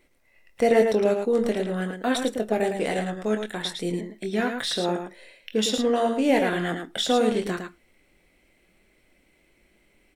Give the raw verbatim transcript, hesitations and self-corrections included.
Tervetuloa kuuntelemaan Astetta parempi elämä podcastin jaksoa, jossa mulla on vieraana Soilita.